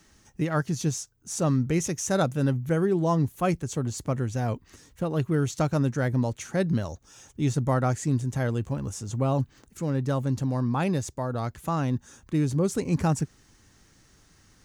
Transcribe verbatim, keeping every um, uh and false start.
The arc is just some basic setup, then a very long fight that sort of sputters out. Felt like we were stuck on the Dragon Ball treadmill. The use of Bardock seems entirely pointless as well. If you want to delve into more minus Bardock, fine, but he was mostly inconsequential.